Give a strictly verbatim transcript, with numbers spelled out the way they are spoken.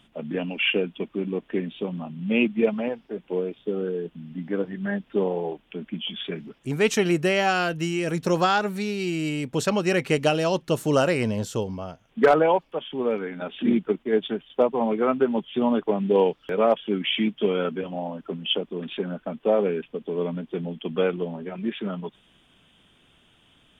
abbiamo scelto quello che insomma mediamente può essere di gradimento per chi ci segue. Invece l'idea di ritrovarvi, possiamo dire che Galeotta fu l'arena, insomma. Galeotta sull'arena, sì, perché c'è stata una grande emozione quando Raf è uscito e abbiamo cominciato insieme a cantare, è stato veramente molto bello, una grandissima emozione.